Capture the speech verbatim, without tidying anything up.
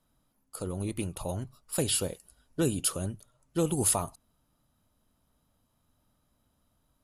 可溶于丙酮、沸水、热乙醇、热氯仿